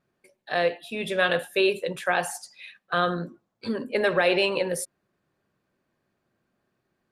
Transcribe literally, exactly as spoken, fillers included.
a huge amount of faith and trust um, in the writing, in the